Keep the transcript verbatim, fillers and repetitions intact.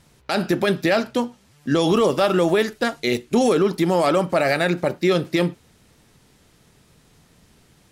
ante Puente Alto, logró darlo vuelta, estuvo el último balón para ganar el partido en tiempo